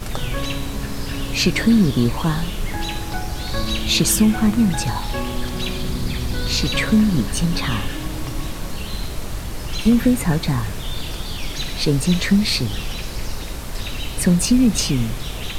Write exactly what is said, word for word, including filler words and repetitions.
是春雨梨花，是松花酿酒，是春雨煎茶。莺飞草长，人间春时。从今日起，